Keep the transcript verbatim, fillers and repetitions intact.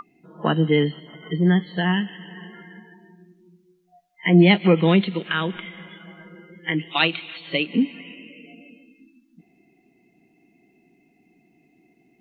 what it is. Isn't that sad? And yet we're going to go out and fight Satan?